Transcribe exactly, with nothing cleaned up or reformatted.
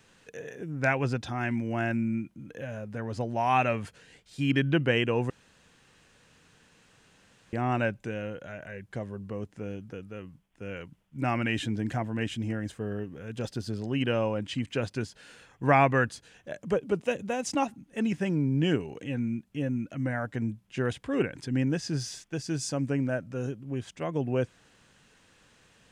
that was a time when uh, there was a lot of heated debate over on it. Uh, I, I covered both the, the, the, the nominations and confirmation hearings for uh, Justices Alito and Chief Justice Roberts, but but th- that's not anything new in in American jurisprudence. I mean, this is this is something that the we've struggled with